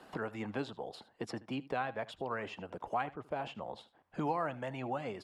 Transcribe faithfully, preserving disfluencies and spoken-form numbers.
They're of the Invisibles. It's a deep dive exploration of the quiet professionals who are in many ways